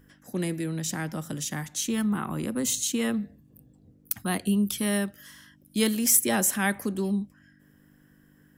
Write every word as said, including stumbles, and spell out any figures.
خونه بیرون شهر داخل شهر چیه، معایبش چیه و اینکه یه لیستی از هر کدوم